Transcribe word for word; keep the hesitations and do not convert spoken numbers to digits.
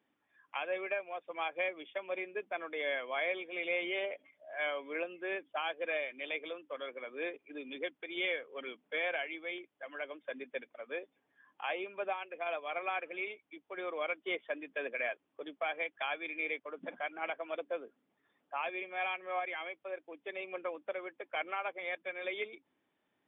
அதைவிட மோசமாக விஷமறிந்து தன்னுடைய வயல்களிலேயே விழுந்து சாகிற நிலைகளும் தொடர்கிறது. இது மிகப்பெரிய ஒரு பேரழிவை தமிழகம் சந்தித்திருக்கிறது. ஐம்பது ஆண்டு கால வரலாறுகளில் இப்படி ஒரு வறட்சியை சந்தித்தது கிடையாது. குறிப்பாக காவிரி நீரை கொடுக்க கர்நாடகம் மறுத்தது. காவிரி மேலாண்மை வாரியம் அமைப்பதற்கு உச்ச நீதிமன்றம் உத்தரவிட்டு கர்நாடகம் ஏற்ற நிலையில்